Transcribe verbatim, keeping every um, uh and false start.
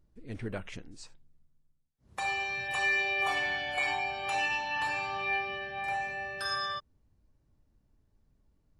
introductions.